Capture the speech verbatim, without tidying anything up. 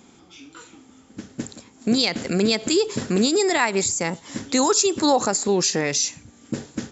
нет мне ты мне не нравишься ты очень плохо слушаешь